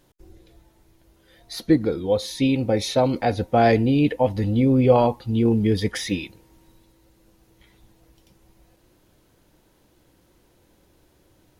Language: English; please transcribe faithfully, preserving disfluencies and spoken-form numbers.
Spiegel was seen by some as a pioneer of the New York new music scene.